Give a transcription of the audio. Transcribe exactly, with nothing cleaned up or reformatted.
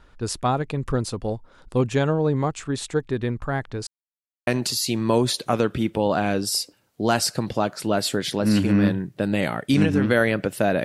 despotic in principle, though generally much restricted in practice. And to see most other people as less complex, less rich, less mm-hmm. human than they are, even mm-hmm. if they're very empathetic.